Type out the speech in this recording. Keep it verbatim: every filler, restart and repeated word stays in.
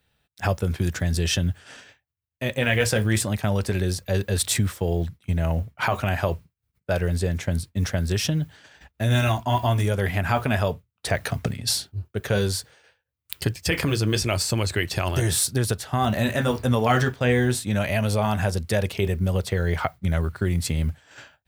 help them through the transition. And, and I guess I've recently kind of looked at it as, as, as twofold, you know, how can I help veterans in trans in transition? And then on, on the other hand, how can I help tech companies? Because tech companies are missing out so much great talent. There's there's a ton, and and the and the larger players, you know, Amazon has a dedicated military, you know, recruiting team.